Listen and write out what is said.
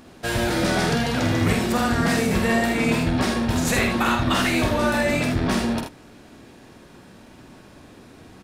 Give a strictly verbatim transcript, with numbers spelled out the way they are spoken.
Refund ready today. Take my money away.